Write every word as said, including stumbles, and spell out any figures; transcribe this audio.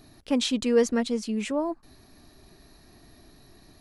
Can she do as much as usual?